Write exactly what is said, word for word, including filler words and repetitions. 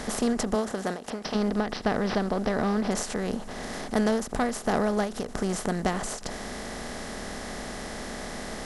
It seemed to both of them it contained much that resembled their own history, and those parts that were like it pleased them best.